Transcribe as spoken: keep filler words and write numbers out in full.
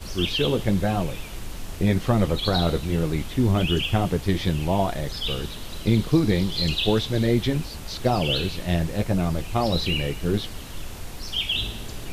for Silicon Valley. In front of a crowd of nearly two hundred competition law experts, including enforcement agents, scholars, and economic policymakers,